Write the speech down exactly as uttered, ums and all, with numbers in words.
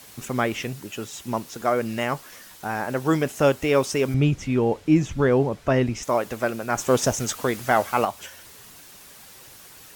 information, which was months ago and now. Uh, and a rumoured third D L C of Meteor is real, a barely started development. That's for Assassin's Creed Valhalla.